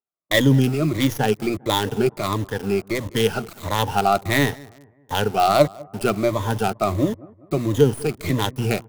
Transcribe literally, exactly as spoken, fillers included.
Aluminium recycling plant میں کام کرنے کے بے حد خراب حالات ہیں۔ ہر بار جب میں وہاں جاتا ہوں تو مجھے اس سے گھن آتی ہے۔